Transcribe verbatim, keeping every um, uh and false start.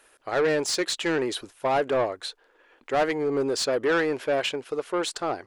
I ran six journeys with five dogs, driving them in the Siberian fashion for the first time.